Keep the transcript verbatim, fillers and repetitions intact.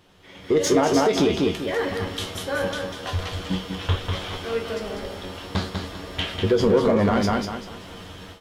It's, it's not, not sticky. sticky. Yeah, it's not. No, it doesn't work. It doesn't work on the nine nine.